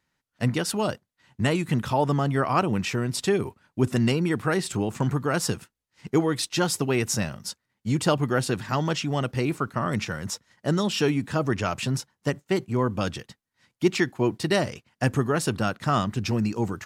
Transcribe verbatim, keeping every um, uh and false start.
And guess what? Now you can call them on your auto insurance too with the Name Your Price tool from Progressive. It works just the way it sounds. You tell Progressive how much you want to pay for car insurance, and they'll show you coverage options that fit your budget. Get your quote today at progressive dot com to join the over